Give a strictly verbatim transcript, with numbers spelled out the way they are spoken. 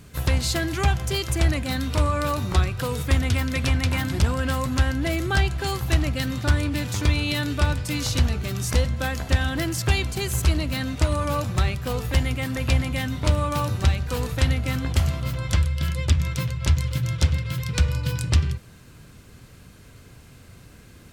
Fish and dropped it in again, poor old Michael Finnegan begin again. I know an old man named Michael Finnegan climbed a tree and bogged his shin again, slid back down and scraped his skin again. Poor old Michael Finnegan begin again, poor old Michael Finnegan.